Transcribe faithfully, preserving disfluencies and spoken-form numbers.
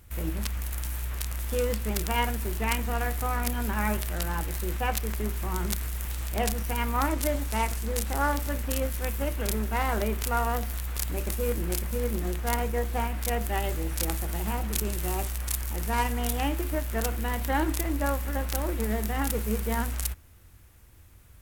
Choose between parents who grandfather foreign on the house or rather she substitute form. As the same words is facts use also tears for tickle who violates laws. Nicotine, nicotine, no side your tank said by this yoke if I had to be back. As I may yank it to fill up my trunk and go for a soldier and down to be down.